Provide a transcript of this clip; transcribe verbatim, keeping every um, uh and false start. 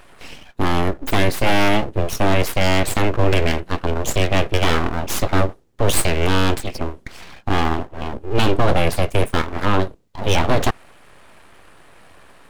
那在一些比如说一些山谷里面，它可能是一个比较呃适合步行啊这种呃呃漫步的一些地方，然后也会